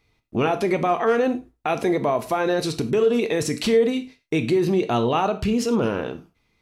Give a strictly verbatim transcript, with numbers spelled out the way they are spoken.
When I think about earning, I think about financial stability and security. It gives me a lot of peace of mind.